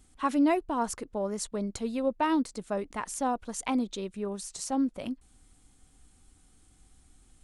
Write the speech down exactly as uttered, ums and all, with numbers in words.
Having no basketball this winter, you are bound to devote that surplus energy of yours to something.